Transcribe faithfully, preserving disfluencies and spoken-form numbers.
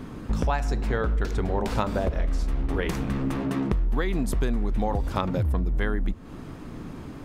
Classic character to Mortal Kombat X, Raiden. Raiden's been with Mortal Kombat from the very beginning.